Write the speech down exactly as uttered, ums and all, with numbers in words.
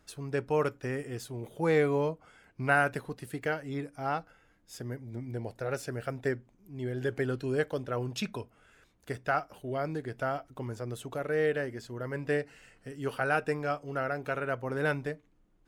es un deporte, es un juego, nada te justifica ir a seme- demostrar semejante nivel de pelotudez contra un chico que está jugando y que está comenzando su carrera y que seguramente, eh, y ojalá tenga una gran carrera por delante.